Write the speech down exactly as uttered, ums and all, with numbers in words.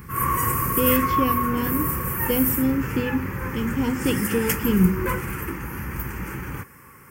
Teh Cheang Wan, Desmond Sim and Parsick Joaquim.